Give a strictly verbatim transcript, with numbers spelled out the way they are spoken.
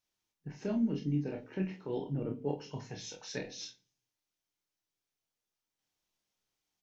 The film was neither a critical nor a box office success.